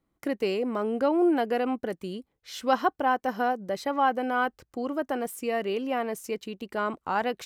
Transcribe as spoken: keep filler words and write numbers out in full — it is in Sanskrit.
कृते मन्गौं नगरं प्रति श्वः प्रातः दशवादनात् पूर्वतनस्य रेल्यानस्य चीटिकाम् आरक्ष।